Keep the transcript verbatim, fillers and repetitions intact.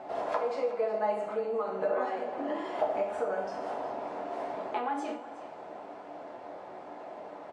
Make sure you get a nice green one though. Right. Excellent. And once you